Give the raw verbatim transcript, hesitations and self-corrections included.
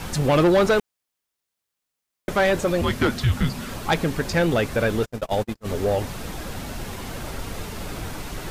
It's one of the ones I if I had something like that too, because I can pretend like that I listen to all these on the wall.